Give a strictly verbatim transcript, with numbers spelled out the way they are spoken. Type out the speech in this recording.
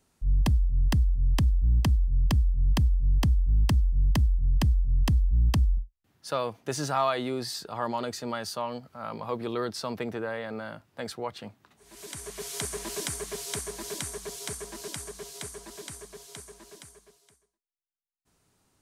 So this is how I use harmonics in my song. Um, I hope you learned something today, and uh, thanks for watching.